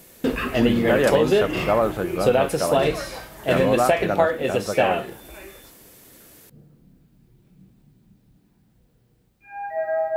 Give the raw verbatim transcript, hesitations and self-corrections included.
And then you're going to close it. So that's a slice. And then the second part is a stab.